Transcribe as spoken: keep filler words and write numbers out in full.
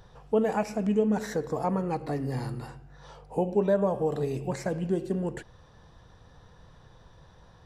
o ne a hlabilwe makgetlo a mangatanyana ho bolelwa hore o hlabilwe ke motho